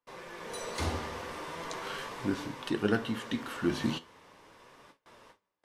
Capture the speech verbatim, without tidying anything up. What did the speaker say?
Das ist relativ dickflüssig.